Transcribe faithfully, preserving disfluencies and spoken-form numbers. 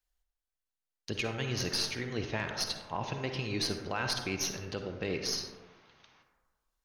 The drumming is extremely fast, often making use of blast beats and double bass.